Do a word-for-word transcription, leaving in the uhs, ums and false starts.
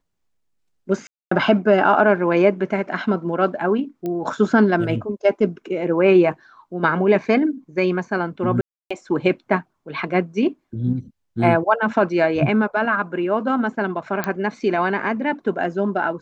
بص، أنا بحب أقرأ الروايات بتاعت أحمد مراد قوي، وخصوصا لما جميل. يكون كاتب رواية ومعمولة فيلم، زي مثلا تراب مم. الناس وهيبتا والحاجات دي. مم. آه، مم. وأنا فاضية يا إما بلعب رياضة، مثلا بفرهد نفسي لو أنا قادرة، بتبقى زومبا أو